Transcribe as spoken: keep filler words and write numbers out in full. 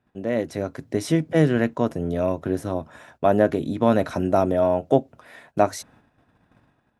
근데 제가 그때 실패를 했거든요. 그래서 만약에 이번에 간다면 꼭 낚시